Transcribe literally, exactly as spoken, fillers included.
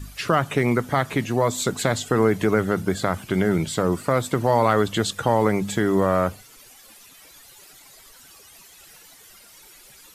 tracking, the package was successfully delivered this afternoon. So first of all, I was just calling to uh,